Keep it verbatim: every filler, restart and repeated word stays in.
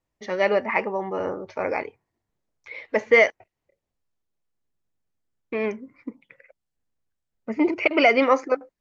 شغال ولا حاجة بقوم بتفرج عليه. بس. مم. بس انت بتحب القديم اصلا.